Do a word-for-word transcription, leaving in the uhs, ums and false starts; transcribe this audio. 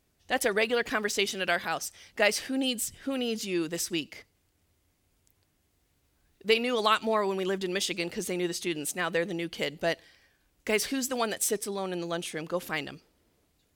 That's a regular conversation at our house. Guys, who needs who needs you this week? They knew a lot more when we lived in Michigan because they knew the students. Now they're the new kid. But guys, who's the one that sits alone in the lunchroom? Go find them.